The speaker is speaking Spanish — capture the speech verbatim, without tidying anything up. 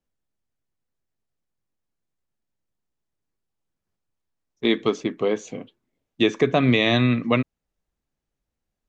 Sí, pues sí puede ser. Y es que también, bueno,